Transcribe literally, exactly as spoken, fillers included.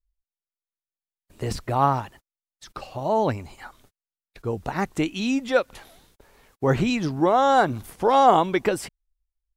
This God is calling him to go back to Egypt, where he's run from because